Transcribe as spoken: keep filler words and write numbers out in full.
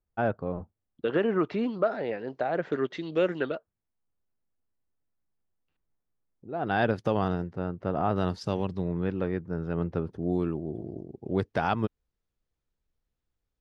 معاك اه. ده غير الروتين بقى، يعني انت عارف الروتين بيرن بقى. لا انا عارف طبعا، انت انت القعده نفسها برضو ممله جدا زي ما انت بتقول و... والتعامل